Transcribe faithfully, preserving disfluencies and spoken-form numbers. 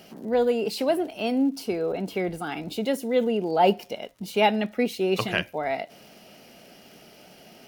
really, she wasn't into interior design. She just really liked it. She had an appreciation okay. for it.